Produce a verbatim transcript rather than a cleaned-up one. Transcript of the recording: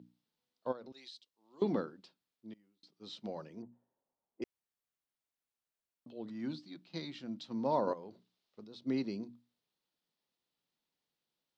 or at least rumored news this morning, will use the occasion tomorrow for this meeting